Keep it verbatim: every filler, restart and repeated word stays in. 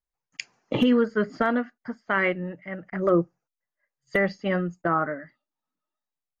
He was the son of Poseidon and Alope, Cercyon's daughter.